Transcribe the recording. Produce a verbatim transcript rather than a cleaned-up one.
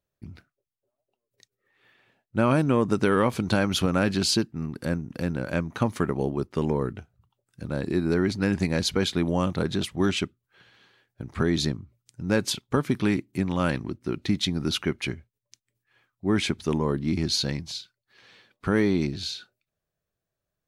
Now, I know that there are often times when I just sit and, and, and am comfortable with the Lord. And I, it, there isn't anything I especially want. I just worship and praise Him. And that's perfectly in line with the teaching of the Scripture. Worship the Lord, ye His saints. Praise